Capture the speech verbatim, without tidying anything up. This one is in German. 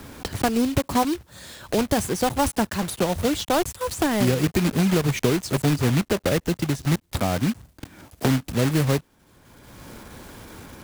von ihm bekommen. Und das ist auch was, da kannst du auch ruhig stolz drauf sein. Ja, ich bin unglaublich stolz auf unsere Mitarbeiter, die das mittragen. Und weil wir heute